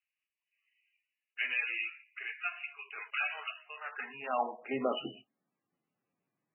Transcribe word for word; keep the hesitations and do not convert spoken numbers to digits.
En el Cretácico temprano la zona tenía un clima